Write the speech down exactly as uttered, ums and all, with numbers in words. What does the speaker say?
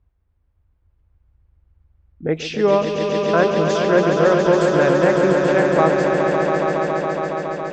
Make sure and constrain the variables by checking the checkbox.